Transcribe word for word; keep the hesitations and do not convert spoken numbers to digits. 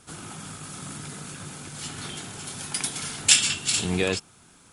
And guys,